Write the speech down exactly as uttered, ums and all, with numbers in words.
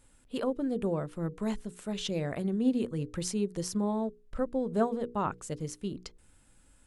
He opened the door for a breath of fresh air and immediately perceived the small, purple velvet box at his feet.